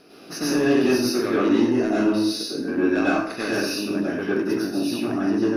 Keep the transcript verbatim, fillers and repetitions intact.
Les réseaux soccer en ligne annoncent la création d'un club d'extension à Indiana.